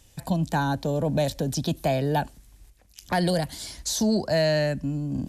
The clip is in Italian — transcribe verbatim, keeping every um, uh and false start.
raccontato Roberto Zichittella. Allora, su eh,